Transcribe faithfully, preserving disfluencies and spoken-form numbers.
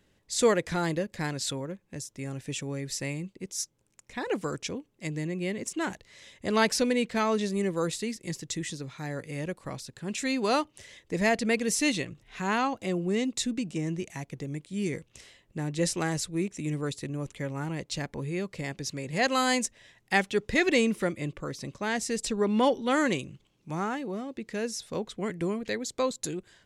Sorta, kinda, kinda, sorta. That's the unofficial way of saying it's kind of virtual, and then again, it's not. And like so many colleges and universities, institutions of higher ed across the country, well, they've had to make a decision how and when to begin the academic year. Now, just last week, the University of North Carolina at Chapel Hill campus made headlines after pivoting from in-person classes to remote learning. Why? Well, because folks weren't doing what they were supposed to